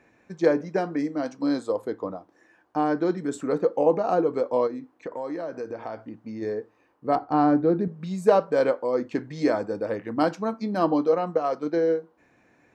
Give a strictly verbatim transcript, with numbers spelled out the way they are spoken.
جدیدم به این مجموعه اضافه کنم، اعدادی به صورت آب علاوه آی که آی عدد حقیقیه و اعداد بی ضرب در آی که بی عدد حقیقی. مجبورم این نمادارم به اعداد